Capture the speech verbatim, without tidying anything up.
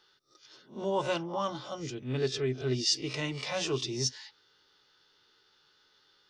More than one hundred military police became casualties